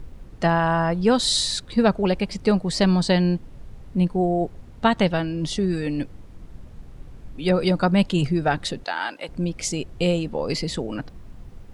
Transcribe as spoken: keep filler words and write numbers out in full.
että jos hyvä kuule keksit jonkun semmoisen niin kuin pätevän syyn, jonka mekin hyväksytään, että miksi ei voisi suunnata